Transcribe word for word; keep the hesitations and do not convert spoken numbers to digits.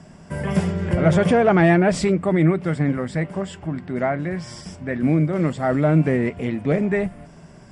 A las ocho de la mañana, cinco minutos, en los ecos culturales del mundo nos hablan de El Duende